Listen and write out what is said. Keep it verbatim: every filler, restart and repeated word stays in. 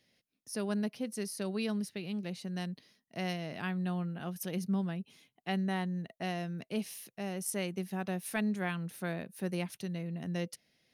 So when the kids is so we only speak English and then, uh, I'm known obviously as mummy, and then, um, if, uh, say they've had a friend round for for the afternoon and they'd